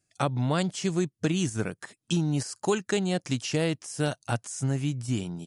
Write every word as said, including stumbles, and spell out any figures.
обманчивый призрак и нисколько не отличается от сновидений.